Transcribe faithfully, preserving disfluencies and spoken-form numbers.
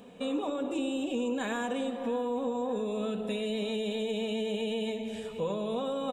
মদিনার পথে ও